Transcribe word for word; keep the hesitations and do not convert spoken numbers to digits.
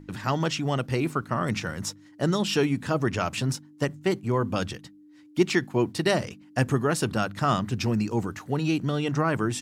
of how much you want to pay for car insurance, and they'll show you coverage options that fit your budget. Get your quote today at Progressive dot com to join the over twenty-eight million drivers